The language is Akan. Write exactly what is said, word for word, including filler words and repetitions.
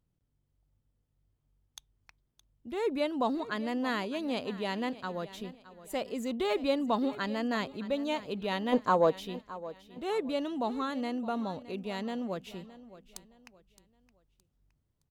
Do ebien bɔ ho anan a yenya aduanan awɔtwe. Sɛ izi do ebien bɔ ho anan a ibenya aduanan awɔtwe. Do ebien bɔ ho anan ba ma aduanan wɔtwe.